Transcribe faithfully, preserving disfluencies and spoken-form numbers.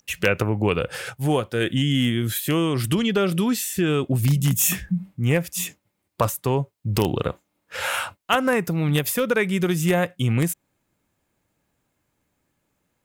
две тысячи пятого года. Вот, и все, жду не дождусь увидеть нефть по сто долларов. А на этом у меня все, дорогие друзья, и мы...